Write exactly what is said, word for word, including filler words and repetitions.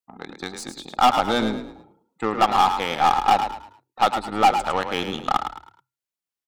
的一件事情啊，反正就让他黑啊，啊他就是烂才会黑你嘛。